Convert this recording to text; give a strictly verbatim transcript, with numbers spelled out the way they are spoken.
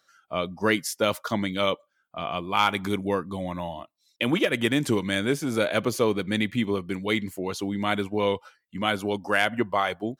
uh, great stuff coming up, uh, a lot of good work going on. And we got to get into it, man. This is an episode that many people have been waiting for, so we might as well, you might as well grab your Bible